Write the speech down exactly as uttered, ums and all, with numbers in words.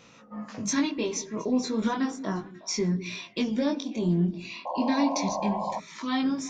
Sunny-Base were also runners-up to Inverkeithing United in the final